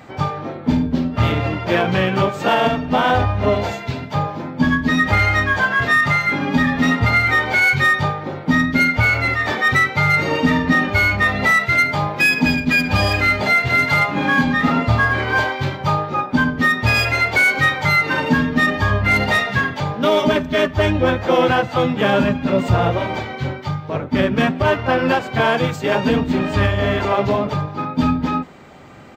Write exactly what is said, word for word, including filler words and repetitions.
Límpiame los zapatos. No ves que tengo el corazón ya destrozado, porque me faltan las caricias de un sincero amor.